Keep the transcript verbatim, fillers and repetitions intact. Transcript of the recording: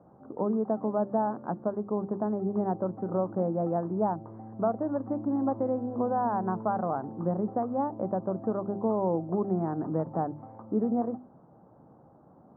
horietako bat da aspaldiko urtetan egin den Atortxu Rock jaialdia. Ba, urten bertze ekimen bat ere egingo da Nafarroan, Berritzaia eta Atortxu Rockeko gunean bertan. Iruñerri